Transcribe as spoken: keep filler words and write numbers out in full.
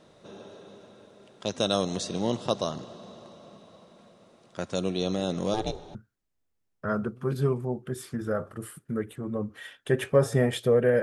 قتله المسلمون خطأ. قتلوا اليمان واري. Ah, depois eu vou pesquisar aprofundar aqui o nome. Que é tipo assim, a história